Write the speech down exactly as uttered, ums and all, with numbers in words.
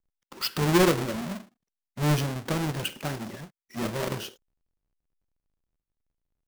Posteriorment, Lluís Antoni d'Espanya, llavors